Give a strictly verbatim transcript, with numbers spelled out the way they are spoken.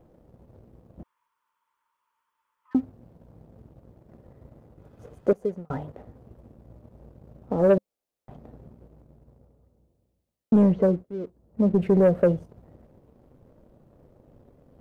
This is mine. All of it is mine. You're so cute. Look at your little face.